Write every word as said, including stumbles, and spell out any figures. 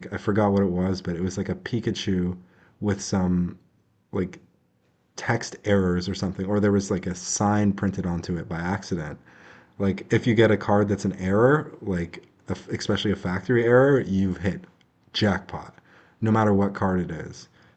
I forgot what it was, but it was like a Pikachu with some like text errors or something, or there was like a sign printed onto it by accident. Like if you get a card that's an error, like a, especially a factory error, you've hit jackpot, no matter what card it is.